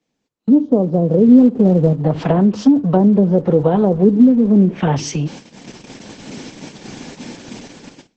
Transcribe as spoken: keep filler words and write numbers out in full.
No sols el rei i el clergat de França van desaprovar la butlla de Bonifaci.